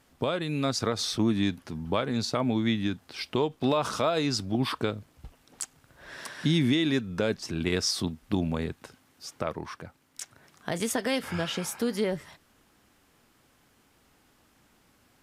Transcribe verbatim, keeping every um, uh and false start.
Барин нас рассудит, барин сам увидит, что плоха избушка, и велит дать лесу, думает старушка. Азиз Агаев в нашей студии.